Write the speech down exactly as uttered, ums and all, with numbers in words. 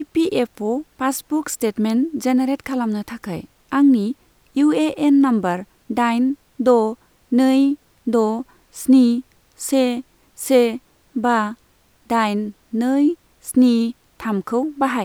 EPFO passbook statement generate खालामनो थाखाय आंनि इउएएन नम्बर दाइन द' नै द' स्नि से से बा दाइन नै स्नि थामखौ बाहाय।